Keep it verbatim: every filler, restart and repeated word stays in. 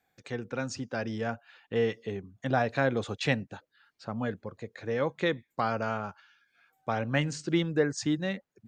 que él transitaría eh, eh, en la década de los ochenta, Samuel, porque creo que para, para el mainstream del cine